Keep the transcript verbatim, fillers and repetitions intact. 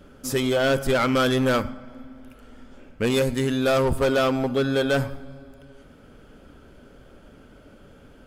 سيئات أعمالنا من يهده الله فلا مضل له